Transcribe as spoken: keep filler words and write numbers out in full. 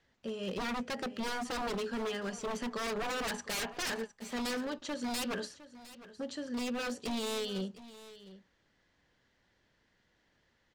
Eh, y ahorita que pienso, me dijo a mí algo así, me sacó alguna de las cartas, es que salían muchos libros, muchos libros y...